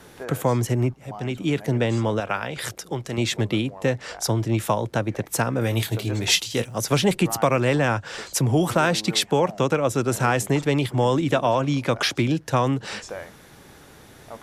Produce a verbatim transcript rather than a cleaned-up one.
Die Performance hat, nicht, hat man nicht irgendwann mal erreicht und dann ist man dort, sondern ich fällt auch wieder zusammen, wenn ich nicht investiere. Also wahrscheinlich gibt es Parallelen auch zum Hochleistungssport, oder? Also das heisst nicht, wenn ich mal in der A-Liga gespielt habe,